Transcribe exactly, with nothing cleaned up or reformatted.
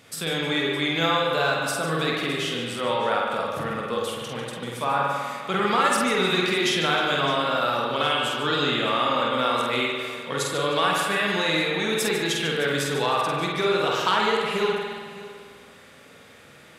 Soon, we, we know that the summer vacations are all wrapped up. We're in the books for twenty twenty-five. But it reminds me of the vacation I went on uh, when I was really young, like when I was eight or so. And my family, we would take this trip every so often. We'd go to the Hyatt Hill